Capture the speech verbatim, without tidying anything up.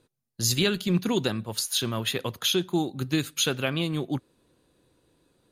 "Z wielkim trudem powstrzymał się od krzyku, gdy w przedramieniu u...